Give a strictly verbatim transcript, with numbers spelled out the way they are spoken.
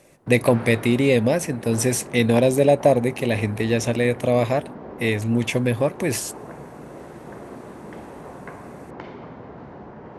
de competir y demás. Entonces, en horas de la tarde que la gente ya sale de trabajar, es mucho mejor, pues